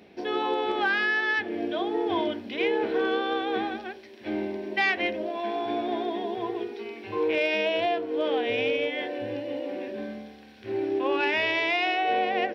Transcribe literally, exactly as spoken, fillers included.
So I know, dear heart, that it won't ever end.